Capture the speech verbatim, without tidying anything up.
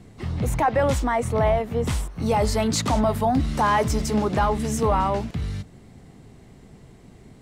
Os cabelos mais leves e a gente com uma vontade de mudar o visual.